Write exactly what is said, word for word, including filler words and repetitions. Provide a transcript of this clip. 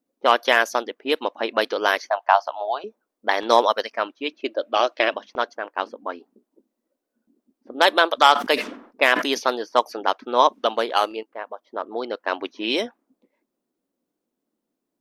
cho cha son để phiếp một hay bay đô la năm cao sáu mối đại nom ở Việt Nam chiếc trên đó cá bỏ nó năm cao sáu bảy nay ban bắt đầu cái cà phê son để sọc sản đạp nó đầm bay ở miền Nam bỏ nó mối ở Campuchia